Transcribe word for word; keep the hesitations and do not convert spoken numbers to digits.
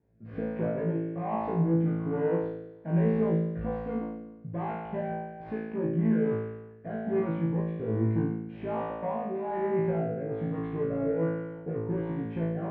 These awesome winter clothes, and they sell custom Bobcat Sitka gear at the M S U bookstore. You can shop online anytime at M S U bookstore dot org, or of course you can check out